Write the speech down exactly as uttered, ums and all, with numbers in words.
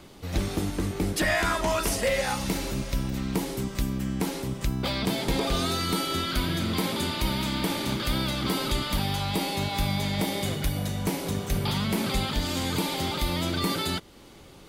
Der muss her.